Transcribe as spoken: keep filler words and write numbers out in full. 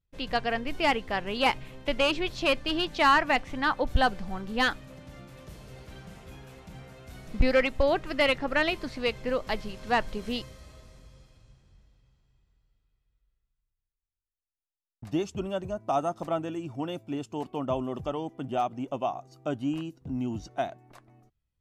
टीकाकरण की तैयारी कर रही है ते देश विच छेती ही चार वैक्सीनां उपलब्ध होणगीਆਂ। ब्यूरो रिपोर्ट वधेरे खबरां लई तुसीं वेखदे रहो अजीत वैब टीवी। देश दुनिया दीयां ताज़ा खबरां दे लई हुणे प्ले स्टोर तो डाउनलोड करो पंजाब दी आवाज़ अजीत न्यूज़ ऐप।